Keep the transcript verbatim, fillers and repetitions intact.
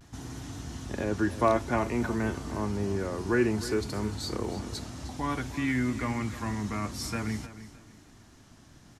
every five pound increment on the uh, rating system, so it's quite a few, going from about seventy